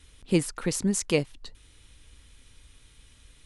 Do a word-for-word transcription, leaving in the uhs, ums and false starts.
His Christmas gift.